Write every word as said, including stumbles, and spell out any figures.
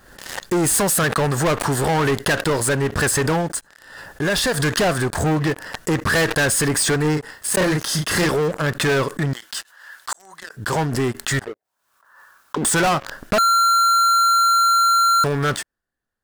et cent cinquante voix couvrant les quatorze années précédentes, la chef de cave de Krug est prête à sélectionner celles qui créeront un chœur unique. Krug Grande Cuvée. Pour cela, pas son intuition.